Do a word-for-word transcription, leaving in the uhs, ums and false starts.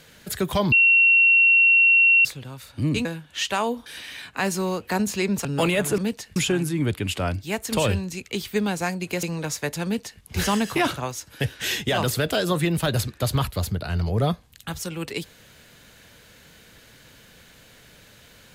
Jetzt gekommen. Düsseldorf. Hm. Inge, Stau, also ganz lebenslang. Und jetzt im, mit. im schönen Siegen-Wittgenstein. Jetzt im Toll. schönen Siegen. Ich will mal sagen, die gestern das Wetter mit. Die Sonne kommt ja. raus. Ja, so. Das Wetter ist auf jeden Fall, das, das macht was mit einem, oder? Absolut. Ich